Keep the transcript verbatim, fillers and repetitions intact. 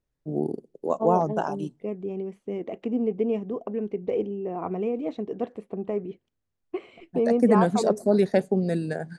و آه، وأقعد أيوه، بقى أيوه عليه. بجد يعني، بس اتأكدي من الدنيا هدوء قبل ما تبدئي العملية دي عشان تقدري تستمتعي بيها، لإن أنتِ هاتأكد إن ما عارفة فيش ال أطفال يخافوا من ال